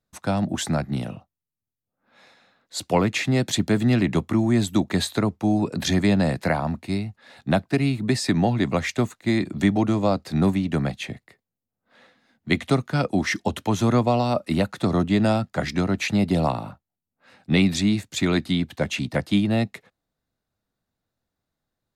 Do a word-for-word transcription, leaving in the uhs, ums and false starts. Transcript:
vkám usnadnil. Společně připevnili do průjezdu ke stropu dřevěné trámky, na kterých by si mohli vlaštovky vybudovat nový domeček. Viktorka už odpozorovala, jak to rodina každoročně dělá. Nejdřív přiletí ptačí tatínek,